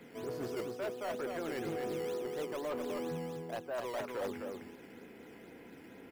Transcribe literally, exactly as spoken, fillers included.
This is the best opportunity to take a look at that electrode.